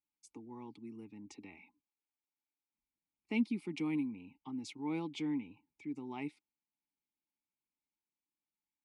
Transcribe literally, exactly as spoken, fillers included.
the world we live in today. Thank you for joining me on this royal journey through the life